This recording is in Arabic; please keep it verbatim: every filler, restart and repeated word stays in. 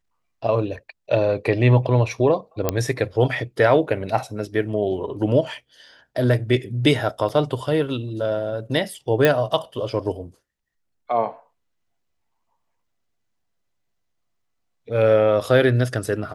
اقول لك آه كان ليه مقوله مشهوره لما مسك الرمح بتاعه، كان من احسن الناس بيرموا رموح. قال لك: ب- بها قاتلت خير ال- الناس، وبها اقتل اشرهم. اه. آه خير الناس كان سيدنا